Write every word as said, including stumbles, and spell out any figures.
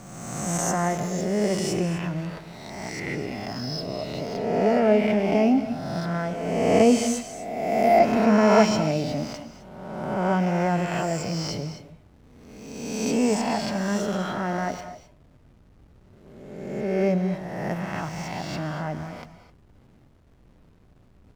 Side good, steam coming. Right here again. Nice. Give me my washing agent. Running the other colours into. Just catch a nice little highlight. Rim of the colour.